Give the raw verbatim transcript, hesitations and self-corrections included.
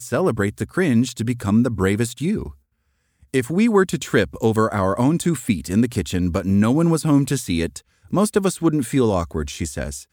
Celebrate the cringe to become the bravest you. If we were to trip over our own two feet in the kitchen but no one was home to see it, most of us wouldn't feel awkward, she says.